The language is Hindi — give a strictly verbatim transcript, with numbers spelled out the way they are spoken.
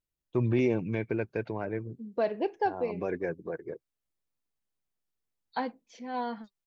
तुम भी, मेरे को लगता है तुम्हारे। बरगद का हाँ, पेड़। बरगद बरगद। अच्छा।